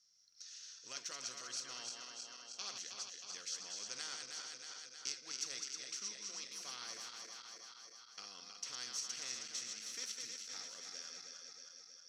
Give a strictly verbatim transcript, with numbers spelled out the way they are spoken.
Electrons are very small objects. They're smaller than atoms. It would take two point five um, times ten to the fifteenth power of them